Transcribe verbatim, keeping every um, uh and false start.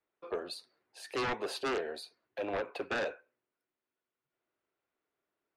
Scaled the stairs and went to bed.